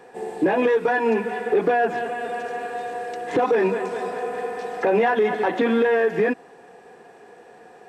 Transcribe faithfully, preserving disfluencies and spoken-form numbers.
nang leban ibas seven kanyali acil din